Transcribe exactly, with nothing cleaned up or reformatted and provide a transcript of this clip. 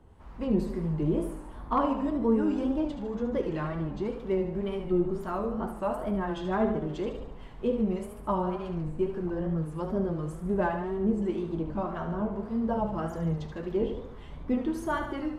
Venüs günündeyiz. Ay gün boyu Yengeç burcunda ilerleyecek ve güne duygusal, hassas enerjiler verecek. Evimiz, ailemiz, yakınlarımız, vatanımız, güvenliğimizle ilgili kavramlar bugün daha fazla öne çıkabilir. Gündüz saatleri